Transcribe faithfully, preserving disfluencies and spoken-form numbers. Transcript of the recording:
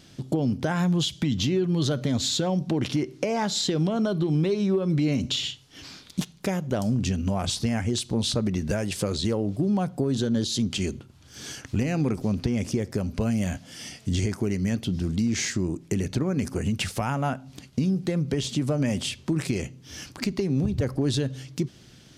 contarmos, pedirmos atenção, porque é a Semana do Meio Ambiente. E cada um de nós tem a responsabilidade de fazer alguma coisa nesse sentido. Lembra quando tem aqui a campanha de recolhimento do lixo eletrônico? A gente fala intempestivamente. Por quê? Porque tem muita coisa que